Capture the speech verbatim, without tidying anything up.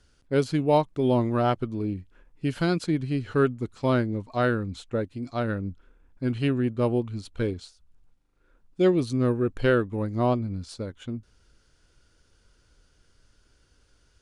As he walked along rapidly, he fancied he heard the clang of iron striking iron, and he redoubled his pace. There was no repair going on in his section.